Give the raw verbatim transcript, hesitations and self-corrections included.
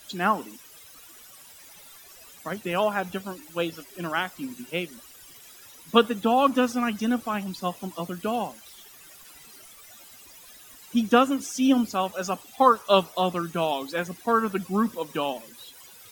personality. Right? They all have different ways of interacting and behaving. But the dog doesn't identify himself from other dogs. He doesn't see himself as a part of other dogs, as a part of the group of dogs.